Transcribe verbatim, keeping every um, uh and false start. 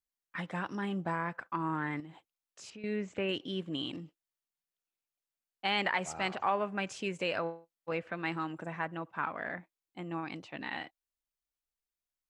I got mine back on Tuesday evening. And I spent wow. all of my Tuesday away from my home because I had no power and no internet.